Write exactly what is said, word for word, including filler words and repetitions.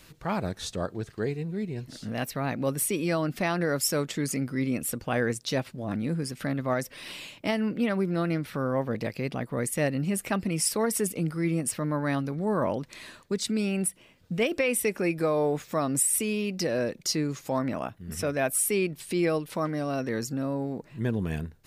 products start with great ingredients. That's right. Well, the C E O and founder of SoTrue's ingredient supplier is Jeff Wanyu, who's a friend of ours. And, you know, we've known him for over a decade, like Roy said. And his company sources ingredients from around the world, which means they basically go from seed uh, to formula. Mm-hmm. So that's seed, field, formula. There's no middleman.